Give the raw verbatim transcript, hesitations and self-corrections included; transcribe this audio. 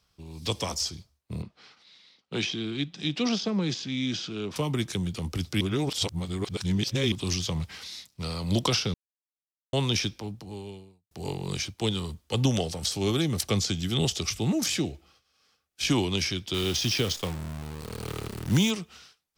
дотаций. Значит, и, и то же самое с, и с фабриками, там, предприятиями, то же самое. Лукашенко. Он, значит, по, по, значит, понял, подумал там в свое время, в конце девяностых, что ну все, все, значит, сейчас там мир,